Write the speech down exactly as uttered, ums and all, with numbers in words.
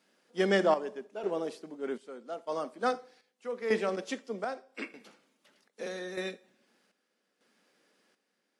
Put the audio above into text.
Yemeğe davet ettiler. Bana işte bu görevi söylediler falan filan. Çok heyecanlı çıktım ben. Ee,